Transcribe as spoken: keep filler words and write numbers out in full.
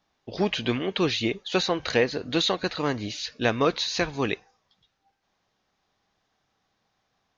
Route de Montaugier, soixante-treize, deux cent quatre-vingt-dix La Motte-Servolex